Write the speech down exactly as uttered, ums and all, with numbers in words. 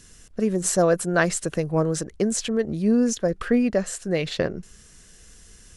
But even so, it's nice to think one was an instrument used by predestination.